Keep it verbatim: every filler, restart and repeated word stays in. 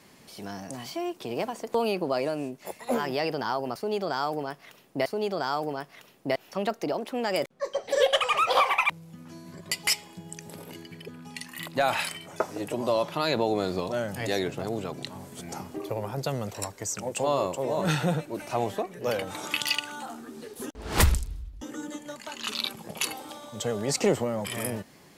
사실 길게 봤을 때 똥이고 막 이런 막 이야기도 나오고 막 순위도 나오고 막 몇 순위도 나오고 막 몇 성적들이 엄청나게. 야, 이제 좀 더 편하게 먹으면서 네. 이야기를 좀 해보자고. 아, 좋다. 저 그러면 한 잔만 더 받겠습니다. 어, 저도, 저도. 어, 뭐, 다 먹었어? 네. 저희가 위스키를 좋아해갖고 네.